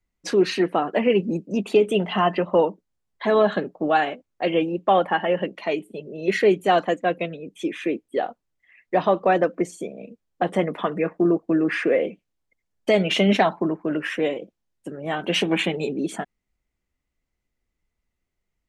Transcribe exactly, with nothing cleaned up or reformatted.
处释放，但是你一一贴近他之后，他会很乖，而且一抱他他又很开心，你一睡觉他就要跟你一起睡觉，然后乖的不行啊，在你旁边呼噜呼噜睡，在你身上呼噜呼噜睡，怎么样？这是不是你理想？